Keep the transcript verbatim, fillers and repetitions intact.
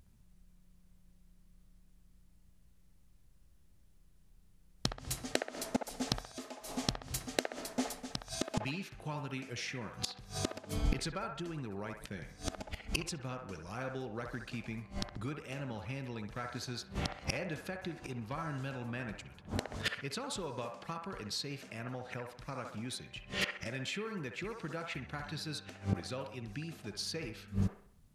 Beef Quality Assurance. It's about doing the right thing. It's about reliable record keeping, good animal handling practices, and effective environmental management. It's also about proper and safe animal health product usage and ensuring that your production practices result in beef that's safe